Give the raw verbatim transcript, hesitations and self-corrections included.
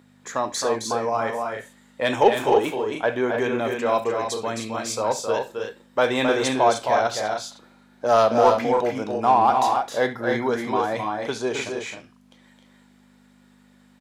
Trump saved my life. my life. And hopefully, and hopefully I do a I good do enough, enough job, job of explaining, explaining myself, myself that by the end by of this end podcast, podcast uh, more, uh, people more people than not, than not agree, agree with, with my, my position. position.